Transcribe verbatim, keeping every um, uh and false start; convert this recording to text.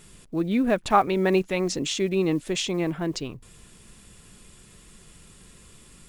Well, you have taught me many things in shooting and fishing and hunting.